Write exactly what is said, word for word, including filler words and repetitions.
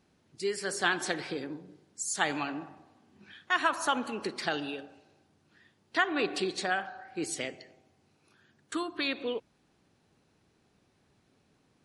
Jesus answered him, Simon, I have something to tell you. Tell me, teacher, he said. Two people